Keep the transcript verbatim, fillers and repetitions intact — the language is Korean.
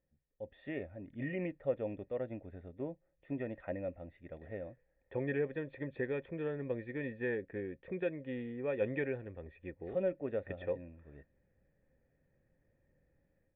없이 한 일, 이 미터 정도 떨어진 곳에서도 충전이 가능한 방식이라고 해요. 정리를 해보자면 지금 제가 충전하는 방식은 이제 그 충전기와 연결을 하는 방식이고 선을 꽂아서 그쵸? 하시는 거겠죠.